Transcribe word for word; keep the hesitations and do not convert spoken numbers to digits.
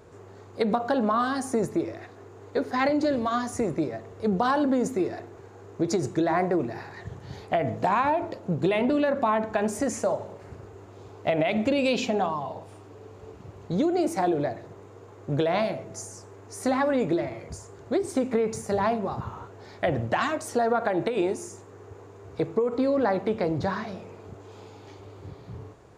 a buccal mass is there, a pharyngeal mass is there, a bulb is there, which is glandular, and that glandular part consists of an aggregation of unicellular glands, salivary glands, which secrete saliva, and that saliva contains a proteolytic enzyme.